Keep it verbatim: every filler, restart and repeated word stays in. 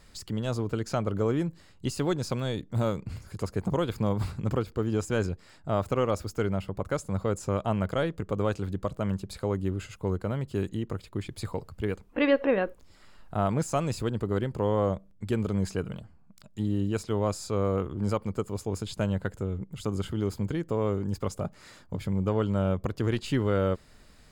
Меня зовут Александр Головин, и сегодня со мной, э, хотел сказать напротив, но напротив по видеосвязи, э, второй раз в истории нашего подкаста находится Анна Край, преподаватель в департаменте психологии Высшей школы экономики и практикующий психолог. Привет. Привет, привет. Э, мы с Анной сегодня поговорим про гендерные исследования. И если у вас э, внезапно от этого словосочетания как-то что-то зашевелилось внутри, то неспроста. В общем, довольно противоречивое